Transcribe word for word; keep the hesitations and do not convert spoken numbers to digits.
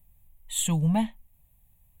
Soma